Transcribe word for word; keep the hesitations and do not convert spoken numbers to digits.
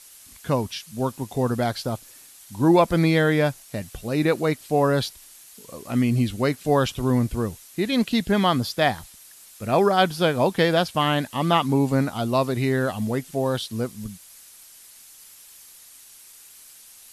coach, worked with quarterback stuff, grew up in the area, had played at Wake Forest. I mean, he's Wake Forest through and through. He didn't keep him on the staff. But Elrod's like, okay, that's fine. I'm not moving. I love it here. I'm Wake Forest. Live.